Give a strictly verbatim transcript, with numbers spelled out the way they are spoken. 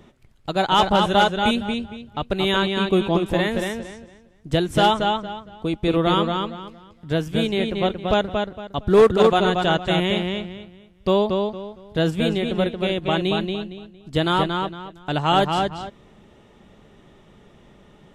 अगर आप हजरात भी अपने यहाँ की कोई कॉन्फ्रेंस, जलसा, कोई प्रोग्राम रज़वी नेटवर्क पर अपलोड करवाना चाहते हैं तो रज़वी नेटवर्क के बानी जनाब अलहाज